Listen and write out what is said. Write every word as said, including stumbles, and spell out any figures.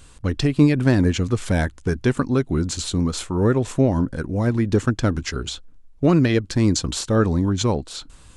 by taking advantage of the fact that different liquids assume a spheroidal form at widely different temperatures. One may obtain some startling results.